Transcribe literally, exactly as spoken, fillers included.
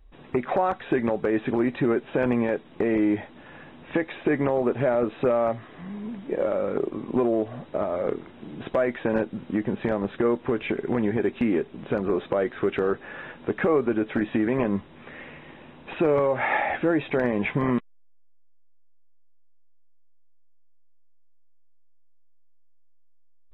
a clock signal basically to it, sending it a fixed signal that has uh, uh, little uh, spikes in it. You can see on the scope, which when you hit a key, it sends those spikes, which are the code that it's receiving. And so, very strange. Hmm.